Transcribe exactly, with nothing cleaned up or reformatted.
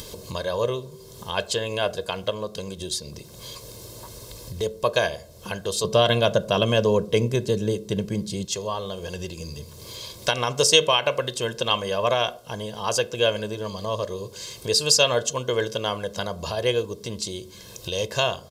మరెవరు? ఆశ్చర్యంగా అతడి కంఠంలో తొంగి చూసింది. డెప్పకాయ అంటూ సుతారంగా అతడి తల మీద ఓ టెంకి చెల్లి తినిపించి చివాలన వెనుదిరిగింది. తను అంతసేపు ఆట పట్టించి వెళుతున్న ఆమె ఎవరా అని ఆసక్తిగా వెనుదిరిగిన మనోహరు విసవిస నడుచుకుంటూ వెళుతున్న ఆమెను తన భార్యగా గుర్తించి, లేఖ